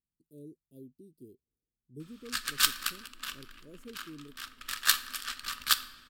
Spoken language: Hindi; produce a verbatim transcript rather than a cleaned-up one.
एल आई टी के डिजिटल प्रशिक्षण और कौशल केंद्र